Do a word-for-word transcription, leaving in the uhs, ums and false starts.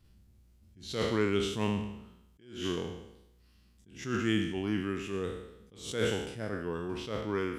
He separated us from Israel. The church age believers are a, a special category. We're separated